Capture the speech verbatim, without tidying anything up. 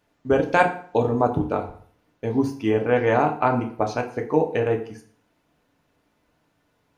Bertan hormatuta, eguzki erregea handik pasatzeko eraiki zen.